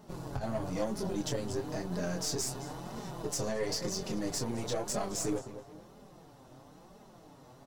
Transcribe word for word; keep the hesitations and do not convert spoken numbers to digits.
I don't know, he owns it, but he trains it, and uh, it's just, it's hilarious because you can make so many jokes, obviously, with